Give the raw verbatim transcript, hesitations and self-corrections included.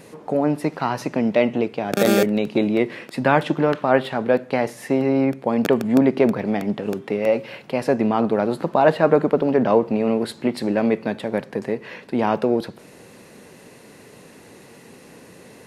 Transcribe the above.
कौन से कहाँ से कंटेंट लेके आता है लड़ने के लिए, सिद्धार्थ शुक्ला और पारस छाबड़ा कैसे पॉइंट ऑफ व्यू लेके अब घर में एंटर होते हैं, कैसा दिमाग दौड़ाते हैं। दोस्तों पारस छाबड़ा के ऊपर तो मुझे डाउट नहीं है, उनको स्प्लिट्स विला में इतना अच्छा करते थे, तो यहाँ तो वो सब